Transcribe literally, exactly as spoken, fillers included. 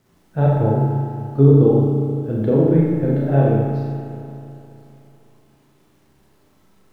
Apple, Google, Adobe and Avid.